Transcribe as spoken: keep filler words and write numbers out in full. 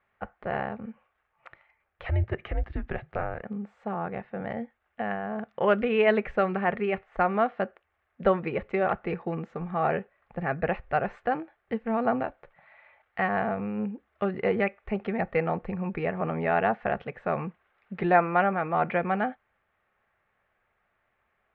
att uh, kan, inte, kan inte du berätta en saga för mig? Uh, och det är liksom det här retsamma, för att de vet ju att det är hon som har den här berättarrösten i förhållandet. Um, och jag, jag tänker mig att det är någonting hon ber honom göra för att liksom glömma de här mardrömmarna.